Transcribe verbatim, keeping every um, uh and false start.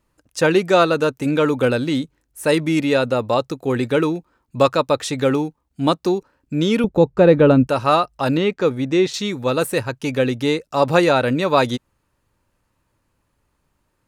ಚಳಿಗಾಲದ ತಿಂಗಳುಗಳಲ್ಲಿ, ಸೈಬೀರಿಯಾದ ಬಾತುಕೋಳಿಗಳು, ಬಕಪಕ್ಷಿಗಳು ಮತ್ತು ನೀರುಕೊಕ್ಕರೆಗಳಂತಹ ಅನೇಕ ವಿದೇಶಿ ವಲಸೆ ಹಕ್ಕಿಗಳಿಗೆ ಅಭಯಾರಣ್ಯವಾಗಿ